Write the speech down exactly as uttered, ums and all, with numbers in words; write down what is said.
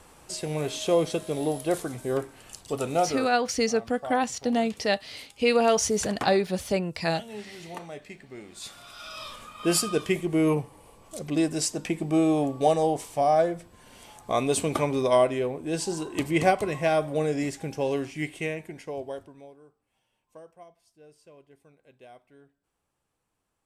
I'm going to show you something a little different here with another. Who else is a procrastinator? Who else is an overthinker? I'm going to use one of my Peekaboos. This is the Peekaboo. I believe this is the Peekaboo one oh five. Um, this one comes with audio. This is if you happen to have one of these controllers, you can control a wiper motor. Fireprops does sell a different adapter.